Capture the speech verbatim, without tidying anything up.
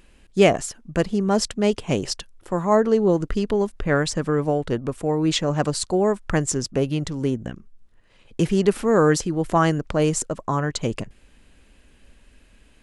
Yes, but he must make haste, for hardly will the people of Paris have revolted before we shall have a score of princes begging to lead them. If he defers, he will find the place of honor taken."